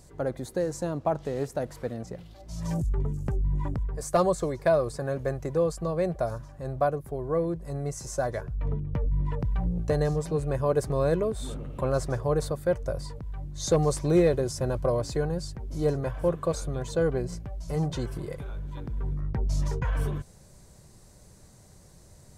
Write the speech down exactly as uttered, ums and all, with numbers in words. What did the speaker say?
para que ustedes sean parte de esta experiencia. Estamos ubicados en el veintidós noventa en Battlefield Road en Mississauga. Tenemos los mejores modelos con las mejores ofertas. Somos líderes en aprobaciones y el mejor customer service en G T A.